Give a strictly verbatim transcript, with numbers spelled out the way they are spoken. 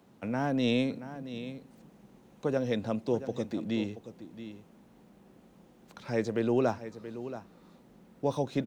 หน้านี้หน้านี้ก็ยังเห็นทำตัวปกติดีใครจะไปรู้ล่ะใครจะไปรู้ล่ะว่าเขาคิด